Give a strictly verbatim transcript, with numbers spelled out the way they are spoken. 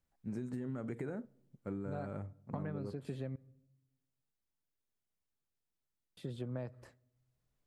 نزلت جيم قبل كده ولا لا، ما عمري ما نزلت جربتش؟ الجيم. مش الجيمات.